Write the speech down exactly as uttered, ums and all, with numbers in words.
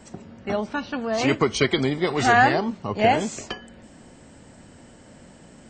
The old-fashioned way. So you put chicken, then you get, was it ham? Okay. Yes.